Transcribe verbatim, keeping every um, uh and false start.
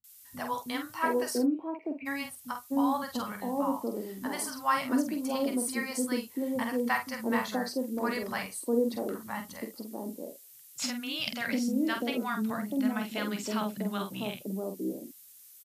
that will impact the experience of all the children involved. And this is why it must be taken seriously and effective measures put in place to prevent it. To me, there is nothing more important than my family's health and well-being.